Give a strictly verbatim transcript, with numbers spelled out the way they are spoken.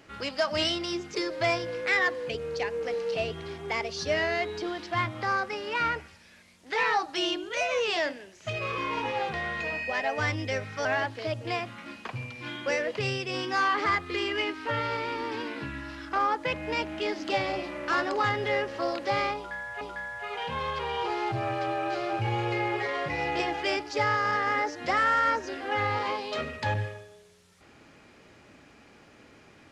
We've got weenies to bake and a big chocolate cake that is sure to attract all the ants. There'll be millions! What a wonder for a picnic. We're repeating our happy refrain. Our picnic is gay on a wonderful day. If it just doesn't rain.